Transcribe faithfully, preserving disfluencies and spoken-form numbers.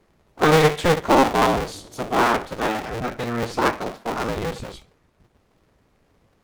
Only two coal-holes survive today and have been recycled for other uses.